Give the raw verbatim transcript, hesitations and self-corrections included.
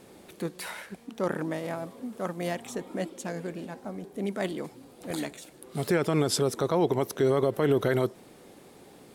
torme ja tormijärgset metsa küll, aga mitte nii palju õnneks. No tead on, et sa oled ka kaugematki väga palju käinud